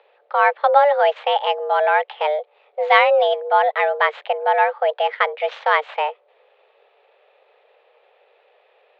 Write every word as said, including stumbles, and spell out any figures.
Korfball হৈছে এক বলৰ খেল যাৰ নেটবল আৰু বাস্কেটবলৰ সৈতে সাদৃশ্য আছে।